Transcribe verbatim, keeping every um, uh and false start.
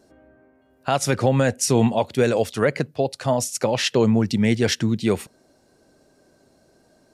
Herzlich willkommen zum aktuellen Off the Record Podcast. Gast hier im Multimedia-Studio.